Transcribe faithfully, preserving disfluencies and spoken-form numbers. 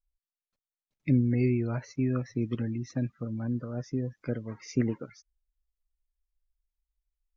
En medio ácido se hidrolizan formando ácidos carboxílicos.